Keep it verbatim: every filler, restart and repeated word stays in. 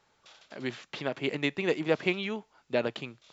with peanut pay, and they think that if they're paying you, they're the king.